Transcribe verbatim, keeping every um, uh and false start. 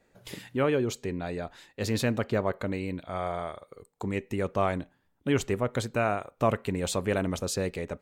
Joo, joo, justiin näin. Ja esim. Sen takia vaikka niin, äh, kun miettii jotain, no justiin vaikka sitä Tarkkini, jossa on vielä enemmän sitä C G:tä